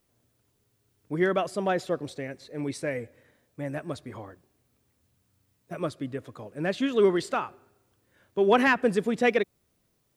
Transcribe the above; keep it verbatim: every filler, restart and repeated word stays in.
We hear about somebody's circumstance and we say, man, that must be hard. That must be difficult. And that's usually where we stop. But what happens if we take it